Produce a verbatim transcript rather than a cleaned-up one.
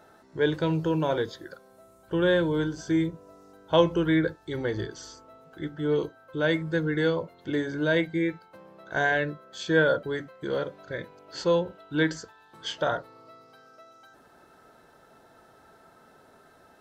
Welcome to Knowledge Kid. Today we will see how to read images. If you like the video, please like it and share with your friends. So let's start.